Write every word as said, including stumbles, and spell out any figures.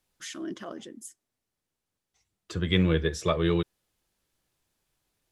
emotional intelligence? To begin with, it's like we always